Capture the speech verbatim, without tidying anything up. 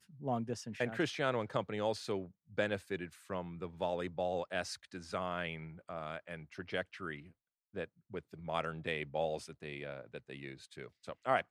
long distance shots. And Cristiano and company also benefited from the volleyball-esque design uh, and trajectory that with the modern day balls that they uh, that they use too. So, all right,